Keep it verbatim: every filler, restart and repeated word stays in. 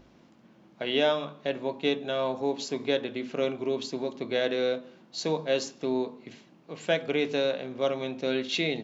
A young advocate now hopes to get the different groups to work together so as to effect greater environmental change.